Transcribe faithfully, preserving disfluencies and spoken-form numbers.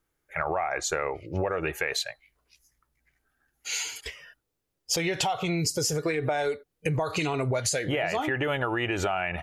can arise. So what are they facing? So you're talking specifically about embarking on a website yeah, redesign? Yeah, if you're doing a redesign,